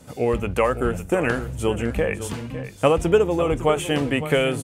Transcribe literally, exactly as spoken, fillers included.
or the darker, thinner Zildjian case? Now that's a bit of a loaded question because